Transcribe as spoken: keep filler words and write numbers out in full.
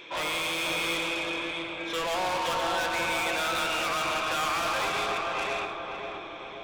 صراط الذين أنعمت عليهم